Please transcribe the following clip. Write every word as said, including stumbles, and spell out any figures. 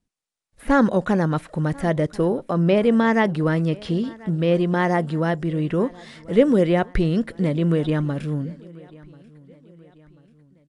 Sam oka na mabuku matandatũ, merĩ ma rangi wa nyeki, merĩ ma rangi wa biroiro, rimwe rĩa pink na rimwe rĩa maroon.